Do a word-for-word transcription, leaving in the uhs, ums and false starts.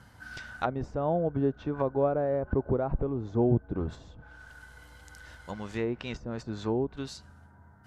A missão, o objetivo agora é procurar pelos outros. Vamos ver aí quem são esses outros.